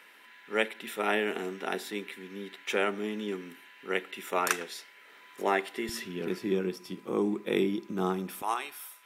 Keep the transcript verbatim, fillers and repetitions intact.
rectifier, and I think we need germanium rectifiers like this here. This here is the O A ninety-five.